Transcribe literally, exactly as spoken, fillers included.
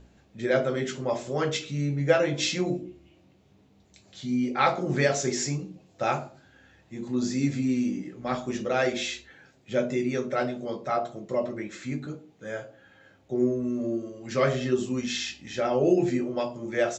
diretamente com uma fonte que me garantiu que há conversas sim, tá? Inclusive, Marcos Braz já teria entrado em contato com o próprio Benfica, né? Com o Jorge Jesus já houve uma conversa